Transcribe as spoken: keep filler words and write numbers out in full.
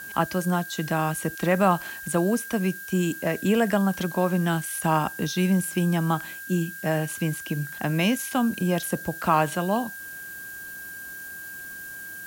a to znači da se treba zaustaviti ilegalna trgovina sa živim svinjama i svinjskim mesom, jer se pokazalo